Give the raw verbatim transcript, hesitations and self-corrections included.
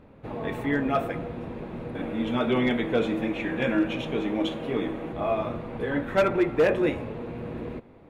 They fear nothing. And he's not doing it because he thinks you're dinner, it's just because he wants to kill you. Uh, they're incredibly deadly.